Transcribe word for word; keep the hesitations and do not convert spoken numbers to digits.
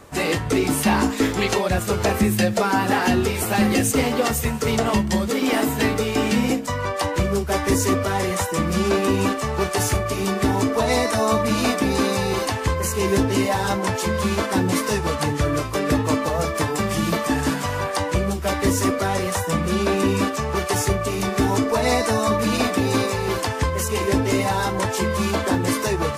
Deprisa, mi corazón casi se paraliza, y es que yo sin ti no podría seguir. Y nunca te separes de mí, porque sin ti no puedo vivir. Es que yo te amo, chiquita, me estoy volviendo loco, loco por tu boquita. Y nunca te separes de mí, porque sin ti no puedo vivir. Es que yo te amo, chiquita, me estoy volviendo